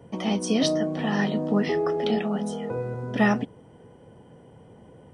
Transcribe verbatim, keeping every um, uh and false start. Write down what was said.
Это одежда про любовь к природе, про